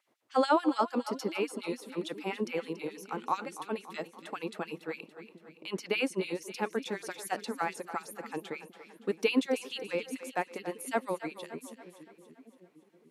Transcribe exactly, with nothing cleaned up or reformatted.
Hello and welcome to today's news from Japan Daily News on August twenty-fifth, twenty twenty-three. In today's news, temperatures are set to rise across the country, with dangerous heat waves expected in several regions.